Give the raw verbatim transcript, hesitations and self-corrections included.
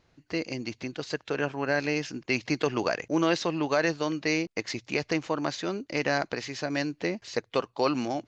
en distintos sectores rurales de distintos lugares. Uno de esos lugares donde existía esta información era precisamente sector Colmo,